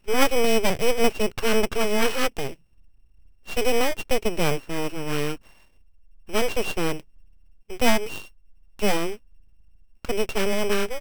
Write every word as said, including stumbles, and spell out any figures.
Not only that it makes you come become not happy. She did not speak again for a little while. Then she said, Debs, Joe, could you tell me about it?